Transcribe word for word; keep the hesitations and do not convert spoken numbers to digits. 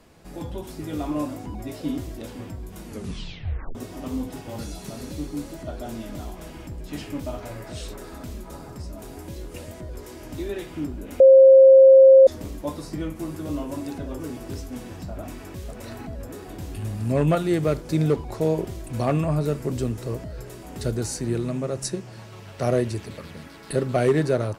কত সিরিয়াল আমরা দেখি যে আসলে কথার মধ্যে পড়ে না, তাদেরকেও কিন্তু টাকা নিয়ে নেওয়া হয়, শেষ পর্যন্ত তারা এবার একটু কত সিরিয়াল পর্যন্ত বা নর্মাল যেতে পারবে রিপ্লেসমেন্ট ছাড়া? নর্মালি এবার তিন লক্ষ বান্ন হাজার পর্যন্ত যাদের সিরিয়াল নাম্বার আছে তারাই যেতে পারবে, এর বাইরে যারা